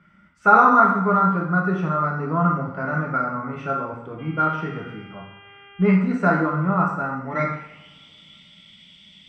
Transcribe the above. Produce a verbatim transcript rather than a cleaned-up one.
سلام عرض می‌کنم خدمت شنوندگان محترم برنامه شب آفتابی بخش حرفه‌ای‌ها. مهدی سیاحی‌ها هستم، مربی